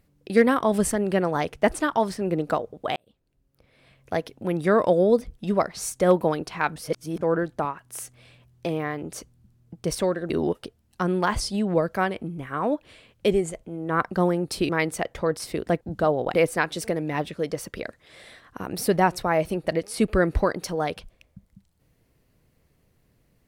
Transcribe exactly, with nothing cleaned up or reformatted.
you're not all of a sudden going to like, that's not all of a sudden going to go away. Like when you're old, you are still going to have disordered thoughts and disordered, unless you work on it now, it is not going to mindset towards food, like go away. It's not just going to magically disappear. Um, so that's why I think that it's super important to like